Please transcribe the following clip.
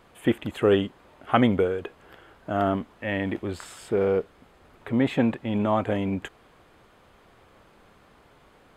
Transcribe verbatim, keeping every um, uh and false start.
fifty-three Hummingbird, um, and it was uh, commissioned in nineteen